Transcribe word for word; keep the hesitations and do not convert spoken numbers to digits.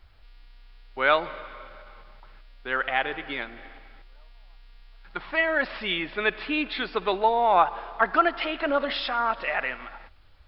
Well, they're at it again. The Pharisees and the teachers of the law are going to take another shot at him.